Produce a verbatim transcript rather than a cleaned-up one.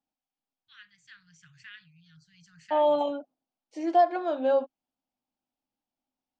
画的像个小鲨鱼一样，所以叫鲨鱼。哦，其实它根本没有